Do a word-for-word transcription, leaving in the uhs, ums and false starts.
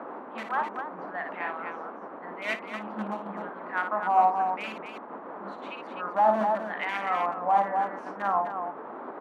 He leapt into that palace, and there came to meet him in the copper halls a baby, whose cheeks were redder than the arrow and whiter than snow.